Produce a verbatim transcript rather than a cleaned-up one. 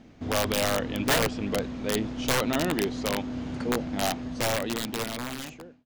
well they are in person, but they show it in our interviews. So cool. Yeah. So are you going to do another one? Sure.